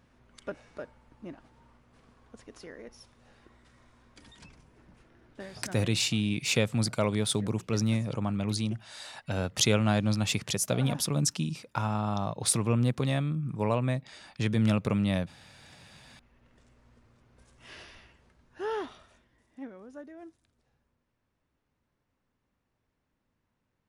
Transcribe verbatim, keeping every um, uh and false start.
But, but, you know, let's get serious. Tehdejší šéf muzikálového souboru v Plzni, Roman Meluzín, přijel na jedno z našich představení absolventských a oslovil mě po něm, volal mi, že by měl pro mě... Hey, what was I doing?